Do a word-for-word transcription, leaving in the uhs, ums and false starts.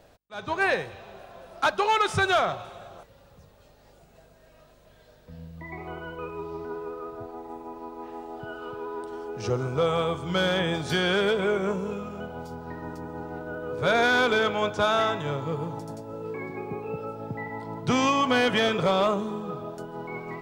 Adorez. Adorons le Seigneur. Je lève mes yeux vers les montagnes, d'où me viendra